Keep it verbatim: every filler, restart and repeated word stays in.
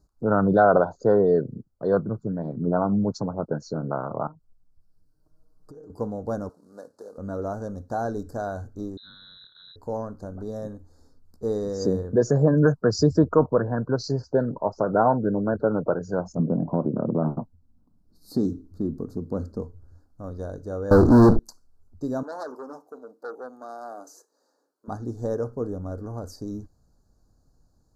Pero a mí la verdad es que hay otros que me, me llaman mucho más la atención, la verdad. Que- Como, bueno, me, te- me hablabas de Metallica y Korn también. Sí, eh, de ese género específico, por ejemplo, System of a Down de nu metal me parece bastante mejor, la verdad. sí, sí, por supuesto. No, ya, ya veo. Y digamos algunos como un poco más, más ligeros, por llamarlos así.